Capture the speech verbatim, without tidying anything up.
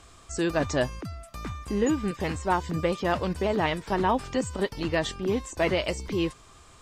zögerte. Löwenfans warfen Becher und Bälle im Verlauf des Drittligaspiels bei der S P